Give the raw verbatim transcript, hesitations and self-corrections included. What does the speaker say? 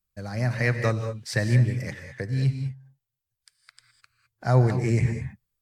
العيان هيفضل سليم للاخر. فدي اول ايه